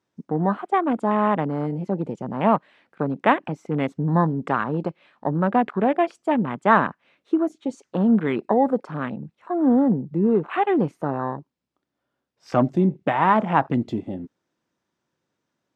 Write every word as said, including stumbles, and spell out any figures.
뭐뭐 하자마자라는 해석이 되잖아요. 그러니까 as soon as mom died, 엄마가 돌아가시자마자 he was just angry all the time. 형은 늘 화를 냈어요. Something bad happened to him.